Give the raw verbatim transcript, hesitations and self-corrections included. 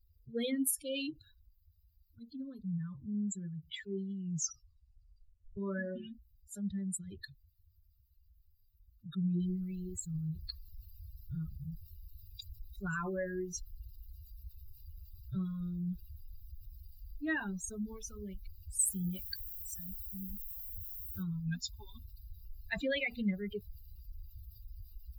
landscape, like, you know, like mountains or like trees, or mm-hmm. sometimes like greenery, so like um, flowers. Um, yeah, so more so like scenic stuff, you know. Um, That's cool. I feel like I can never get